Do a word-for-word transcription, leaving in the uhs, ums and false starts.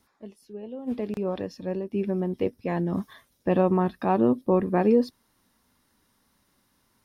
El suelo interior es relativamente plano, pero marcado por varios